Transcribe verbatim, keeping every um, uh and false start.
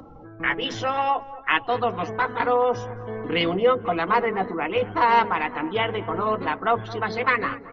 Aviso a todos los pájaros, reunión con la madre naturaleza para cambiar de color la próxima semana.